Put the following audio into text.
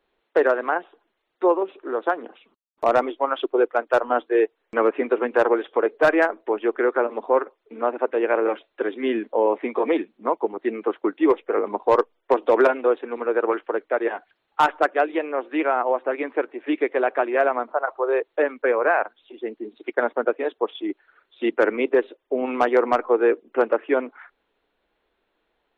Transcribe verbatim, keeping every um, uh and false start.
pero además todos los años. Ahora mismo no se puede plantar más de novecientos veinte árboles por hectárea, pues yo creo que a lo mejor no hace falta llegar a los tres mil o cinco mil, ¿no? Como tienen otros cultivos, pero a lo mejor pues doblando ese número de árboles por hectárea hasta que alguien nos diga o hasta alguien certifique que la calidad de la manzana puede empeorar si se intensifican las plantaciones, pues si, si permites un mayor marco de plantación